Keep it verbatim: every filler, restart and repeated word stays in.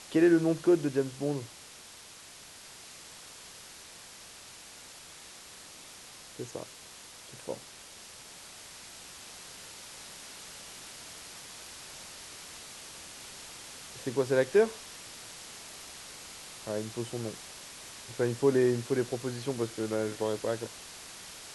Quel est le nom de code de James Bond? C'est ça. C'est fort. C'est quoi, c'est l'acteur? Ah, il me faut son nom. Enfin, il faut les, il me faut les propositions parce que là, je l'aurais pas.